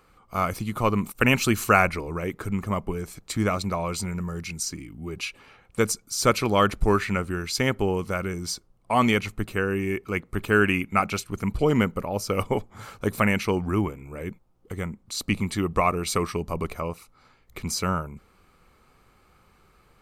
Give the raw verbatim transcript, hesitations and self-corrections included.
uh, I think you called them financially fragile, right? Couldn't come up with two thousand dollars in an emergency, which that's such a large portion of your sample that is on the edge of precarity, like precarity, not just with employment, but also like financial ruin, right? Again, speaking to a broader social public health concern.